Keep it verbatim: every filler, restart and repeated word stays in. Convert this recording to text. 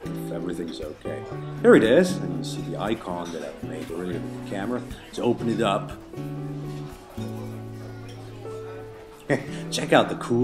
if everything's okay. Here it is, and you see the icon that I've made earlier with the camera. Let's open it up. Check out the cool